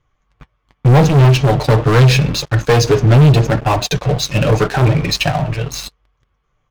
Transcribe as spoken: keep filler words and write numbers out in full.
Multinational corporations are faced with many different obstacles in overcoming these challenges.